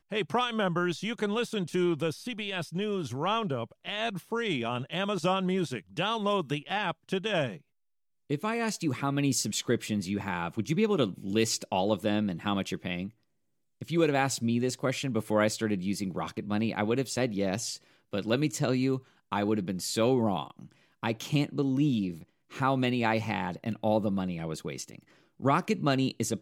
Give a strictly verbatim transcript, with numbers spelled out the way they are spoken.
Hey, Prime members, you can listen to the C B S News Roundup ad-free on Amazon Music. Download the app today. If I asked you how many subscriptions you have, would you be able to list all of them and how much you're paying? If you would have asked me this question before I started using Rocket Money, I would have said yes, but let me tell you, I would have been so wrong. I can't believe how many I had and all the money I was wasting. Rocket Money is a